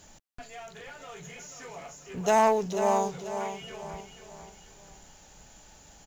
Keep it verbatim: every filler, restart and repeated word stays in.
дау два